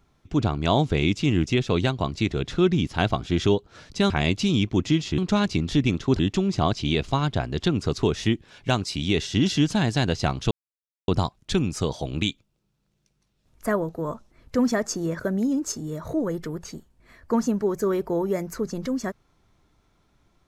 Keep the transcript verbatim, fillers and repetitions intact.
部长苗圩近日接受央广记者车丽采访时说，将还进一步支持，抓紧制定出中小企业发展的政策措施，让企业实实在在地享受到政策红利。在我国，中小企业和民营企业互为主体，工信部作为国务院促进中小